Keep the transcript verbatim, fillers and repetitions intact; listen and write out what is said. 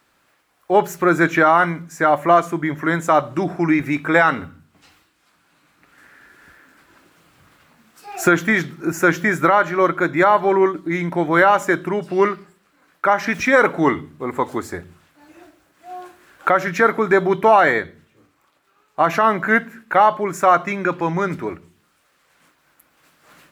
optsprezece ani se afla sub influența duhului viclean. Să știți, să știți, dragilor, că diavolul îi încovoiase trupul ca și cercul îl făcuse. Ca și cercul de butoaie. Așa încât capul să atingă pământul.